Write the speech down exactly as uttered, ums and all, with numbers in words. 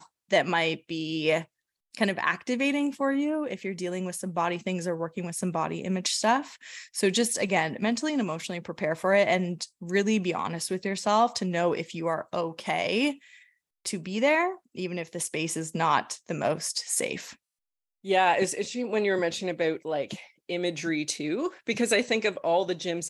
that might be kind of activating for you if you're dealing with some body things or working with some body image stuff. So just, again, mentally and emotionally prepare for it and really be honest with yourself to know if you are okay to be there, even if the space is not the most safe. Yeah, it's interesting when you were mentioning about like imagery too, because I think of all the gyms